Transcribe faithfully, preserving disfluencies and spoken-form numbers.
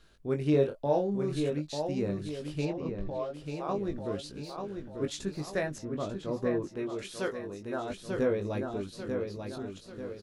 When he had almost he had reached almost the end, he came upon the following verses, which took his fancy much, although they were certainly not very like those very like those.